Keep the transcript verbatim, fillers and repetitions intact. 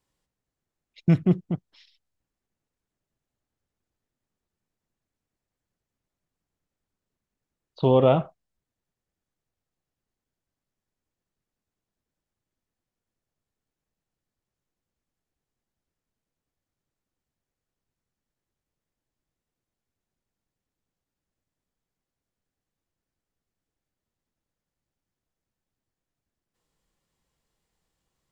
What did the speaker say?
Sonra